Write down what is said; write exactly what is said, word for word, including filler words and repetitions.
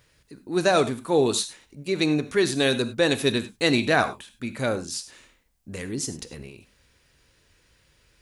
Without, of course, giving the prisoner the benefit of any doubt, because there isn't any.